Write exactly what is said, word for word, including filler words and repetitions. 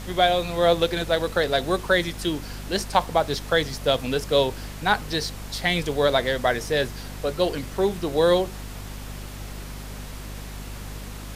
Everybody else in the world looking at us like we're crazy. Like, we're crazy too. Let's talk about this crazy stuff, and let's go not just change the world like everybody says, but go improve the world